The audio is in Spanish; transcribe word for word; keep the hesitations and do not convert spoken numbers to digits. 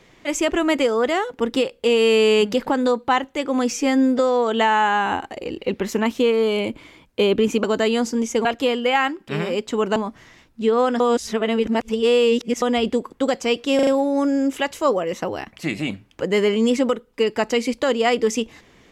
Parecía prometedora, porque eh, que es cuando parte como diciendo la el, el personaje eh, principal, Dakota Johnson, dice igual que el de Anne, que uh-huh. de hecho bordamos, yo no soy más gay, y tú, tú cachai que es un flash forward esa weá. Sí, sí. Desde el inicio, porque cachai su historia, y tú decís,